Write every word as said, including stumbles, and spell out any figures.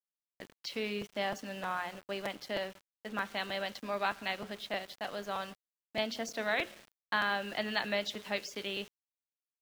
two thousand nine, we went to, with my family, I went to Mooroolbark Neighbourhood Church that was on Manchester Road, um, and then that merged with Hope City